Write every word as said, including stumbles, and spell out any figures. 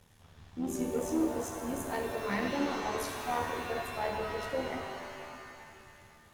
Wie Sie wissen, ist dies eine gemeinsame Aussprache über zwei Berichte.